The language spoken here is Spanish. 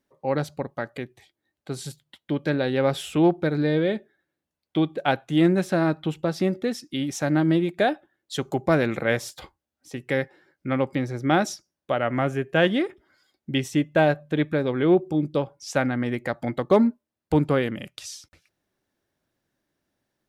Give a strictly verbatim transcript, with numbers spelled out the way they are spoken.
horas por paquete. Entonces, tú te la llevas súper leve, tú atiendes a tus pacientes y Sana Médica se ocupa del resto. Así que no lo pienses más. Para más detalle, visita doble u doble u doble u punto sana medica punto com punto m x.